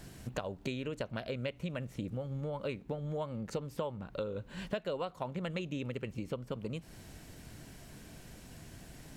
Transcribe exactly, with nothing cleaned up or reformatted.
เก่ากีรู้จักไหมไอ้เม็ดที่มันสีม่วงม่วงเอ้ยม่วงม่วงส้มๆอ่ะเออถ้าเกิดว่าของที่มันไม่ดีมันจะเป็นสีส้มๆแต่นี่